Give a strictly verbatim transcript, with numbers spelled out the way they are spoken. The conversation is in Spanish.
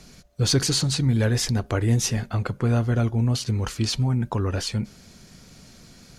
Los sexos son similares en apariencia, aunque puede haber algún dimorfismo en coloración.